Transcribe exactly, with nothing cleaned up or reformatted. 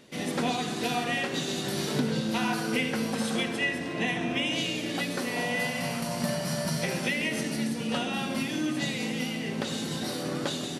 This party started, I hit the switches, let me mix it, and listen to some love music.